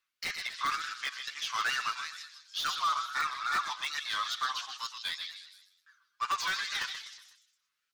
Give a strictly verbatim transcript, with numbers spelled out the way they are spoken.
En in die vraag vindt u dus van Real Madrid zomaar een aantal dingen die aan de Spaanse voetbal betekenen. Maar dat zijn niet echt.